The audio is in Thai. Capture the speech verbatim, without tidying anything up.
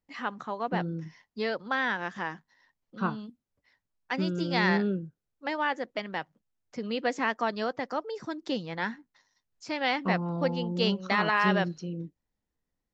ทำเขาก็แบบอืมเยอะมากอะค่ะอืค่ะมอันอืที่จริงอะมไม่ว่าจะเป็นแบบถึงมีประชากรเยอะแต่ก็มีคนเก่งอยู่นะใช่ไหมอ๋อแบบคนเก่งๆดาค่ะราจริงแบบจริง